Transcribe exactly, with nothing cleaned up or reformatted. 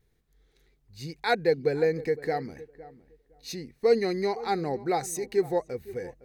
Dzi aɖe gbe le ŋkekea me, tsi ƒe nyɔnyɔ anɔ blaasiekɛ-vɔ-eve.